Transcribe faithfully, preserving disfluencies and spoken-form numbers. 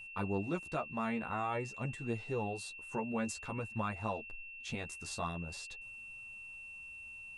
I will lift up mine eyes unto the hills, from whence cometh my help, chants the psalmist.